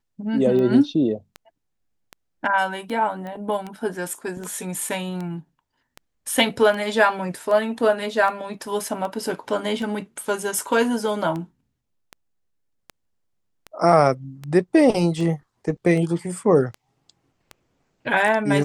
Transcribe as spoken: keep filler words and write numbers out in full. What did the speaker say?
E aí a Uhum. gente ia. Ah, legal, né? Bom fazer as coisas assim sem, sem planejar muito. Falando em planejar muito, você é uma pessoa que planeja muito pra fazer as coisas ou não? Ah, depende. Depende do que for. É, E mas